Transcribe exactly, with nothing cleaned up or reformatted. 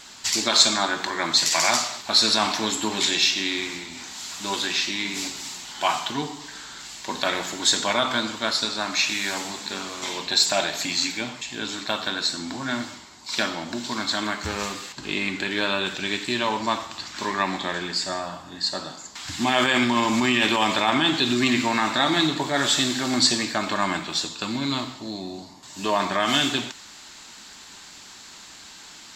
Lucas să nu are program separat. Astăzi am fost douăzeci și patru. Portarea au făcut separat pentru că astăzi am și avut uh, o testare fizică și rezultatele sunt bune. Chiar mă bucur, înseamnă că e în perioada de pregătire, a urmat programul care li s-a, li s-a dat. Mai avem uh, mâine două antrenamente, duminică un antrenament, după care o să intrăm în semicantonament o săptămână cu două antrenamente.